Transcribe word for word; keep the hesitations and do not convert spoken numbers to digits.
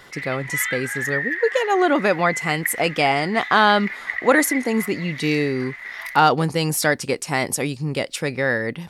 to go into spaces where we, we get a little bit more tense again. Um, what are some things that you do uh, when things start to get tense or you can get triggered